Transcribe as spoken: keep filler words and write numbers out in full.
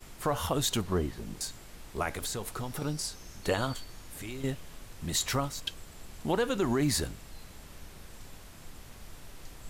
for a host of reasons. Lack of self-confidence, doubt, fear, mistrust, whatever the reason.